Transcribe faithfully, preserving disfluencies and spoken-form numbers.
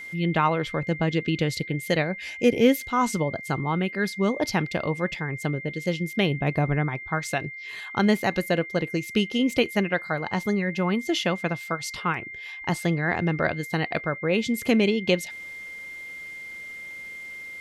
million dollars worth of budget vetoes to consider, it is possible that some lawmakers will attempt to overturn some of the decisions made by Governor Mike Parson. On this episode of Politically Speaking, State Senator Carla Eslinger joins the show for the first time. Eslinger, a member of the Senate Appropriations Committee, gives